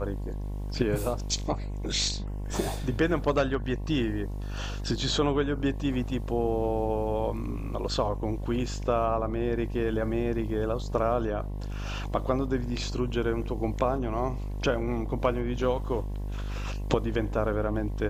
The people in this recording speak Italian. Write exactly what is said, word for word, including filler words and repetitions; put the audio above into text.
parecchie. Sì, esatto. Dipende un po' dagli obiettivi. Se ci sono quegli obiettivi tipo, non lo so, conquista l'America, le Americhe, l'Australia, ma quando devi distruggere un tuo compagno, no? Cioè un compagno di gioco, può diventare veramente